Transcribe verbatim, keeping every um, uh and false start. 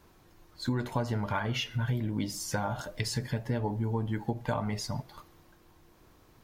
Sous le Troisième Reich, Marie-Louise Sarre est secrétaire au bureau du groupe d'armée Centre.